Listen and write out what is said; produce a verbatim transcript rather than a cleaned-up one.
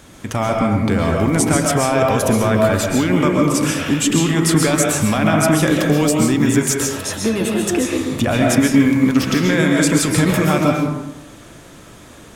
Daten der Bundestagswahl aus dem Wahlkreis Ulm bei uns im Studio zu Gast. Mein Name ist Michael Trost, neben mir sitzt Sabine Fritzke, die allerdings mit, mit der Stimme ein bisschen zu kämpfen hatte.